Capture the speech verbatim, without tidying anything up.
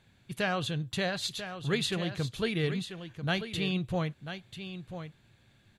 thousand tests, recently, tests completed, recently completed nineteen point